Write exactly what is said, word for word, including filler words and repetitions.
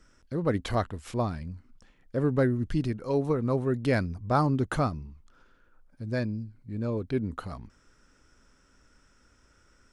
Everybody talked of flying. Everybody repeated over and over again, bound to come. And then, you know, it didn't come.